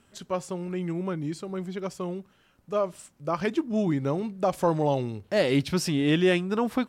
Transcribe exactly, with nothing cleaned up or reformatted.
participação nenhuma nisso, é uma investigação da, da Red Bull e não da Fórmula um. É, e tipo assim, ele ainda não foi